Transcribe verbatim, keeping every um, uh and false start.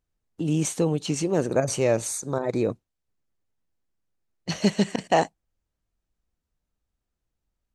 Listo, muchísimas gracias, Mario.